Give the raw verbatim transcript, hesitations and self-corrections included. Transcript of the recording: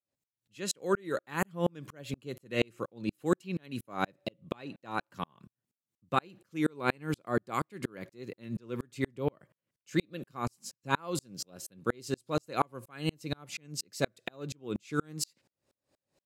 Just order your at-home impression kit today for only fourteen ninety-five at Byte dot com. Byte clear liners are doctor-directed and delivered to your door. Treatment costs thousands less than braces, plus they offer financing options, accept eligible insurance,